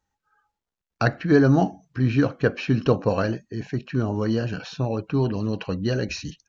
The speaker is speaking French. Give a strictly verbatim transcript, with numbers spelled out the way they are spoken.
Actuellement, plusieurs capsules temporelles effectuent un voyage sans retour dans notre galaxie.